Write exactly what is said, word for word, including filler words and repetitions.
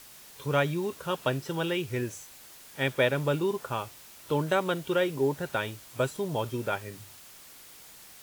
थुराइयूर खां Panchamalai hills ऐं पेरम्बलूर खां तोंडामंतुराई ॻोठ ताईं बसूं मौजूदु आहिनि।